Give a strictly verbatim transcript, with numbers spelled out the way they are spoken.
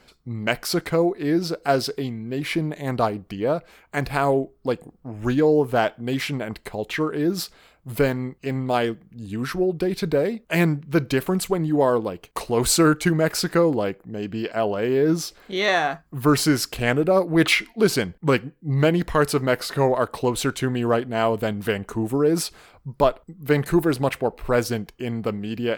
Mexico is as a nation and idea, and how, like, real that nation and culture is, than in my usual day-to-day. And the difference when you are, like, closer to Mexico, like maybe L A is, yeah, versus Canada, which, listen, like, many parts of Mexico are closer to me right now than Vancouver is, but Vancouver is much more present in the media